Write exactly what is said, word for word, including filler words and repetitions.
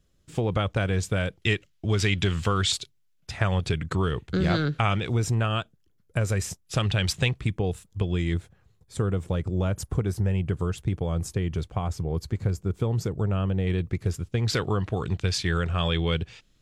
full about that is that it was a diverse, talented group. Mm-hmm. Yeah. Um, it was not, as I sometimes think people believe, sort of like, let's put as many diverse people on stage as possible. It's because the films that were nominated, because the things that were important this year in Hollywood